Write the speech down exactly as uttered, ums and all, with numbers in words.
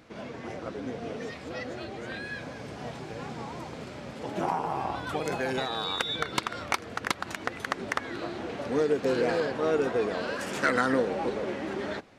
Muérete ya. Muérete ya, muérete ya. Ganó.